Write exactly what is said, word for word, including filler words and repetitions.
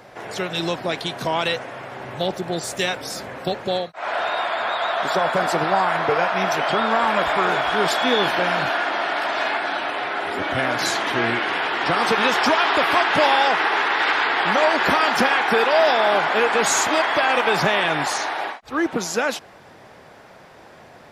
Certainly looked like he caught it. Multiple steps, football. This offensive line, but that means a turnaround for your Steelers fan. The pass to Johnson. He just dropped the football. No contact at all, and it just slipped out of his hands. Three possessions.